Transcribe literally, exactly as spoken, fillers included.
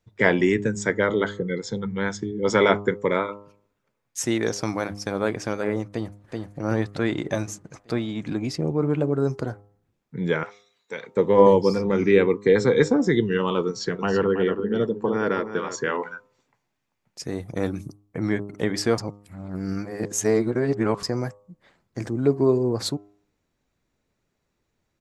caleta en sacar las generaciones nuevas, sí. O sea, las temporadas. Sí, pero son buenas, se nota que se nota que hay empeño, empeño. Hermano, yo estoy, ans- estoy loquísimo por ver la cuarta temporada. Ya. Te- Tocó Nice. ponerme al día porque esa, esa sí que me llama la atención. Me acuerdo que la primera temporada era demasiado buena. Sí, el, el, mi episodio mm, eh, se creo que se llama el de un loco azul.